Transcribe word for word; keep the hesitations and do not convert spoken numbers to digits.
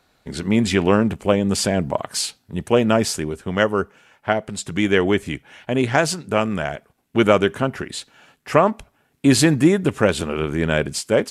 It means you learn to play in the sandbox, and you play nicely with whomever happens to be there with you. And he hasn't done that with other countries. Trump is indeed the president of the United States.